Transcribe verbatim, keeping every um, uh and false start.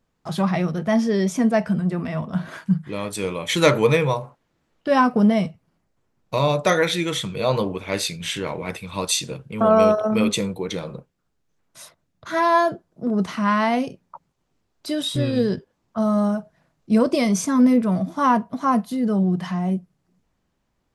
小时候还有的，但是现在可能就没有了。了解了，是在国内吗？对啊，国内。啊，大概是一个什么样的舞台形式啊？我还挺好奇的，因为我没有没有呃，见过这样的。它舞台就嗯，是呃，有点像那种话话剧的舞台，